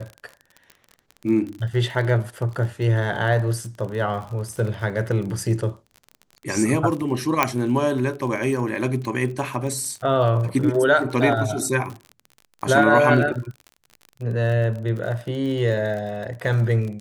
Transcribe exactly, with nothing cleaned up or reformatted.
امم. مفيش حاجة بتفكر فيها، قاعد وسط الطبيعة، وسط الحاجات البسيطة. يعني هي الصراحة. برضو مشهورة عشان المايه اللي هي الطبيعية والعلاج الطبيعي بتاعها بس. اه اكيد مش هسافر ولا طريق اتناشر آه ساعة لا عشان اروح لا لا اعمل لا. كده. ده بيبقى فيه آه كامبينج